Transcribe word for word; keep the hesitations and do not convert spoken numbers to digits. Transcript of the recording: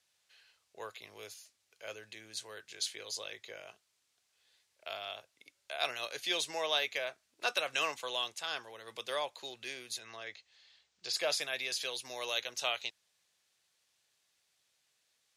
working with other dudes where it just feels like, uh, uh, I don't know, it feels more like, uh, not that I've known them for a long time or whatever, but they're all cool dudes, and like discussing ideas feels more like I'm talking